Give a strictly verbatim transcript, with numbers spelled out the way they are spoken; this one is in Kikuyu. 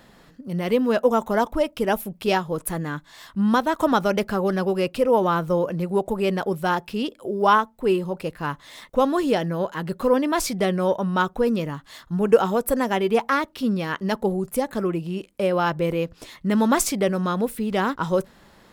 Na rimwe ugakora kwe kirabu kia hotana mathako mathondekagwo na gugekirwo watho niguo kugie na uthaki wa kwihokeka. Kwa muhiano angikorwo ni macindano ma kwenyera mundu ahotanaga riria akinya na kuhutia karurigi e wa mbere, namo macindano ma mubira ahot